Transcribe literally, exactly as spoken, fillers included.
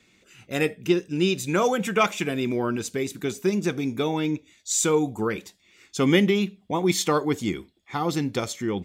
And it get, needs no introduction anymore in this space because things have been going so great. So Mindy, why don't we start with you? How's industrial